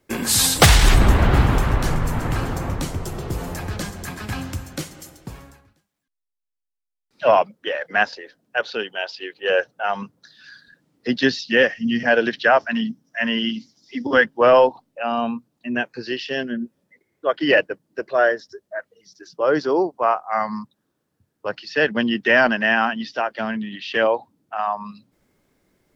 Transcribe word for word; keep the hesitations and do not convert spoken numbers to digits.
Oh, yeah, massive. Absolutely massive, yeah. Um, he just, yeah, he knew how to lift you up, and he and he, he worked well um, in that position. And, like, he had the, the players at his disposal, but, um, like you said, when you're down and out and you start going into your shell, um,